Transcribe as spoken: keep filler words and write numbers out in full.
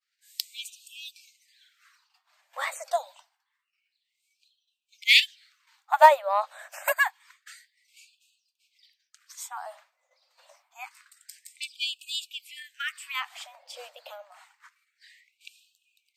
Where's the door? Oh, there you are. So, yeah. Please give your match reaction to the camera.